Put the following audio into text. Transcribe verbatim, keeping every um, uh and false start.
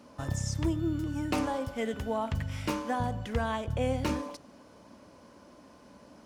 Swing your light-headed walk, the dry air